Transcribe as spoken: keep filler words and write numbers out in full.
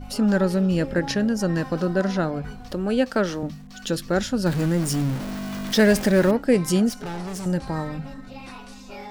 зовсім не розуміє причини занепаду держави, тому я кажу, що спершу загине Дзінь. Через три роки Дзінь справді занепала.